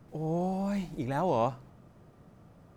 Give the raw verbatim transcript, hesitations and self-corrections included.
โอ้ยอีกแล้วเหรอ